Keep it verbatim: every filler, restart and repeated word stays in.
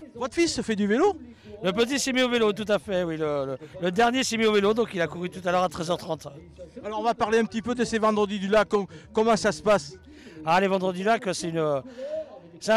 Votre fils fait du vélo? Le petit s'est mis au vélo, tout à fait, oui. Le, le, le dernier s'est mis au vélo, donc il a couru tout à l'heure à treize heures trente. Alors on va parler un petit peu de ces vendredis du lac. Comment ça se passe? Ah, les vendredis du lac, c'est une...